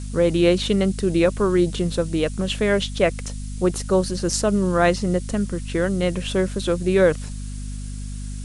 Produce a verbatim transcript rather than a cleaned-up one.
Radiation into the upper regions of the atmosphere is checked, which causes a sudden rise in the temperature near the surface of the Earth.